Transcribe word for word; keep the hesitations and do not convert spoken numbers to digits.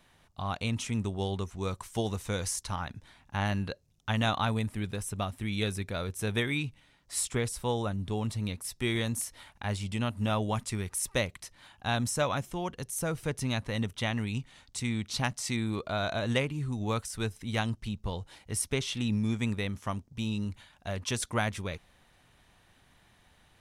are entering the world of work for the first time. And I know I went through this about three years ago. It's a very stressful and daunting experience as you do not know what to expect. Um, so I thought it's so fitting at the end of January to chat to uh, a lady who works with young people, especially moving them from being uh, just graduate.